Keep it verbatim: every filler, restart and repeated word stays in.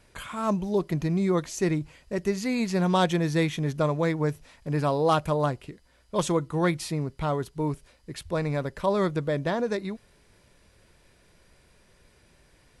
calm look into New York City that disease and homogenization is done away with, and there's a lot to like here. Also a great scene with Powers Boothe explaining how the color of the bandana that you...